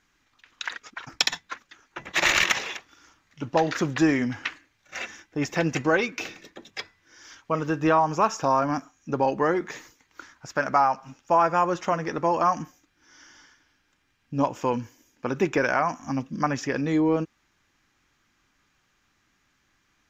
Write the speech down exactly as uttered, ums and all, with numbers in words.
the bolt of doom. These tend to break. When I did the arms last time, the bolt broke. I spent about five hours trying to get the bolt out. Not fun, but I did get it out and I've managed to get a new one.